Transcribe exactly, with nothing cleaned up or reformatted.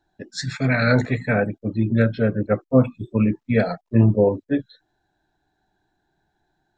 Si farà anche carico di ingaggiare i rapporti con le P A coinvolte